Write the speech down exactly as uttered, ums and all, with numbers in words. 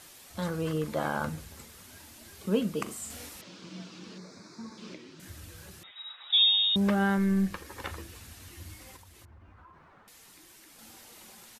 and read uh, read this. Um,